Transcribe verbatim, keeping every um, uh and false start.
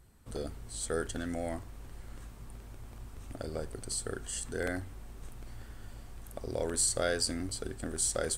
the search anymore. I like with the search there. Allow resizing, so you can resize